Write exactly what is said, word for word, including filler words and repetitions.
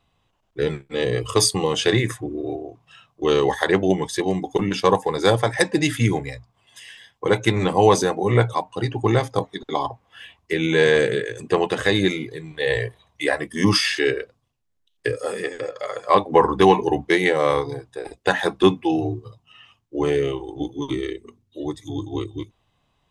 لان خصم شريف و... و- وحاربهم ويكسبهم بكل شرف ونزاهه، فالحته دي فيهم يعني. ولكن هو زي ما بقول لك عبقريته كلها في توحيد العرب. ال... انت متخيل ان يعني جيوش اكبر دول اوروبيه تتحد ضده و... و... و... و... و...